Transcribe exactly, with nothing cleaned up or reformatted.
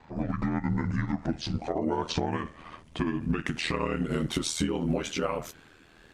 really good, and then either put some car wax on it to make it shine and to seal the moisture out.